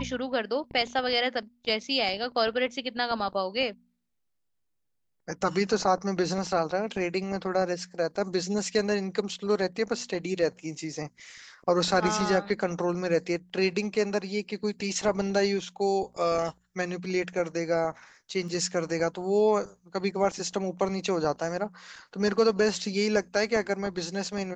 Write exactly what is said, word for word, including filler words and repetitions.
शुरू कर दो, पैसा वगैरह तब जैसे ही आएगा। कॉर्पोरेट से कितना कमा पाओगे? तभी तो साथ में बिजनेस डाल रहा है। ट्रेडिंग में थोड़ा रिस्क रहता है, बिजनेस के अंदर इनकम स्लो रहती है पर स्टेडी रहती है चीजें, और वो सारी चीजें आपके हाँ। कंट्रोल में रहती है। ट्रेडिंग के अंदर ये कि कोई तीसरा बंदा ही उसको मैनिपुलेट कर देगा, चेंजेस कर देगा, तो वो कभी कभार सिस्टम ऊपर नीचे हो जाता है मेरा। तो मेरे को तो बेस्ट यही लगता है कि अगर मैं बिजनेस में